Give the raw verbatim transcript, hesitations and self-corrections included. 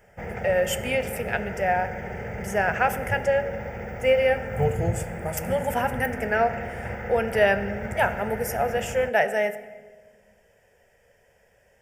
äh, spielt. Fing an mit, der, mit dieser Hafenkante-Serie. Notruf. Hafenkante. Notruf, Hafenkante, genau. Und ähm, ja, Hamburg ist ja auch sehr schön. Da ist er jetzt